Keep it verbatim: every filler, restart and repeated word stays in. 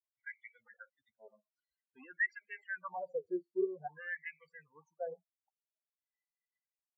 Practical method से दिखा रहा हूँ। तो ये देख सकते हैं फ्रेंड्स हमारा successful hundred and ten percent हो चुका है।